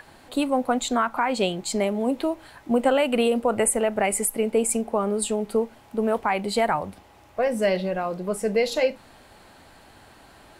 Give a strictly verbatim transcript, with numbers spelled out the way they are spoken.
que vão continuar com a gente, né? Muito, muita alegria em poder celebrar esses trinta e cinco anos junto do meu pai e do Geraldo. Pois é, Geraldo, você deixa aí